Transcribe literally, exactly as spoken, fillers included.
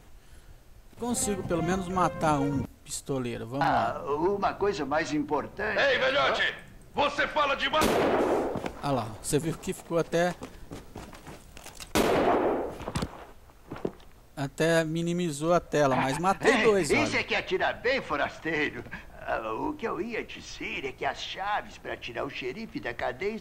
Consigo pelo menos matar um pistoleiro. Vamos ah, lá. Uma coisa mais importante... Ei, velhote! Você fala demais! Ah lá, você viu que ficou até... Até minimizou a tela, mas matei dois. Isso é que atira bem, forasteiro. O que eu ia dizer é que as chaves para tirar o xerife da cadeia